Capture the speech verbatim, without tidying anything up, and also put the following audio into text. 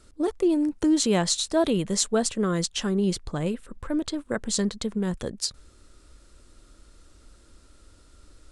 Let the enthusiast study this westernized Chinese play for primitive representative methods.